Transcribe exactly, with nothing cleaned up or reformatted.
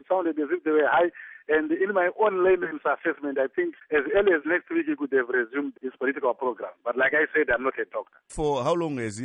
sounded as if they were high. And in my own layman's assessment, I think as early as next week he could have resumed his political program. But like I said, I'm not a doctor. For how long has he